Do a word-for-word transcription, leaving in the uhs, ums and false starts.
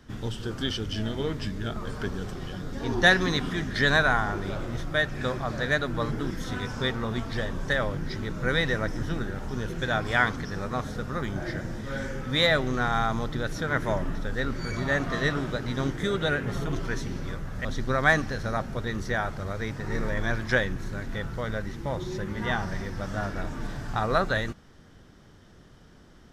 ostetricia, ginecologia e pediatria. In termini più generali, rispetto al decreto Balduzzi, che è quello vigente oggi, che prevede la chiusura di alcuni ospedali anche della nostra provincia, vi è una motivazione forte del Presidente De Luca di non chiudere nessun presidio. Sicuramente sarà potenziata la rete dell'emergenza, che è poi la risposta immediata che va data all'utente.